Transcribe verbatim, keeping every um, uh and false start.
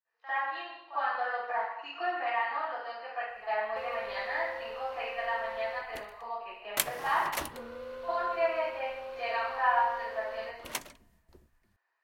Tracking, cuando lo practico en verano, lo tengo que practicar muy de mañana, cinco o seis de la mañana tenemos como que, que empezar, porque llegamos a sensaciones